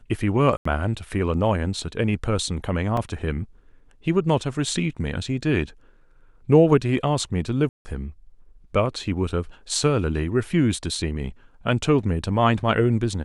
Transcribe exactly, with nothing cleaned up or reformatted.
If he were a man to feel annoyance at any person coming after him, he would not have received me as he did, nor would he ask me to live with him, but he would have surlily refused to see me, and told me to mind my own business.